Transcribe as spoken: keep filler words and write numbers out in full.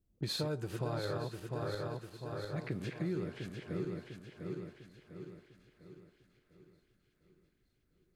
Beside the fire, I can feel it.